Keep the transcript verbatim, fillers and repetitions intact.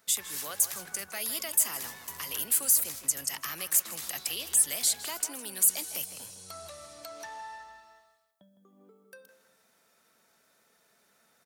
Ship Rewards-Punkte bei jeder Zahlung. Alle Infos finden Sie unter amex.at slash platinum-entdecken.